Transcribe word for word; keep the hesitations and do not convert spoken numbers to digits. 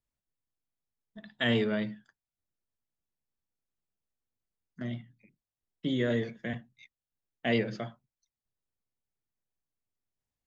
ايوه ايوه ايوه في ايوه فاهم. ايوه صح.